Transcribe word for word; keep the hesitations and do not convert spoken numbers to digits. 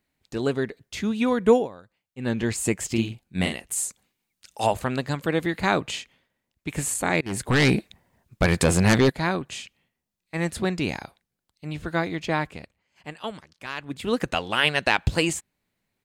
delivered to your door in under sixty minutes. All from the comfort of your couch. Because society is great, but it doesn't have your couch. And it's windy out. And you forgot your jacket. And oh my God, would you look at the line at that place?